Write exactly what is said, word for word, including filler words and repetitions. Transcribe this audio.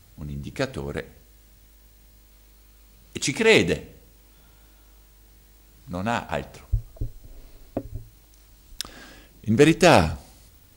un indicatore e ci crede, non ha altro. In verità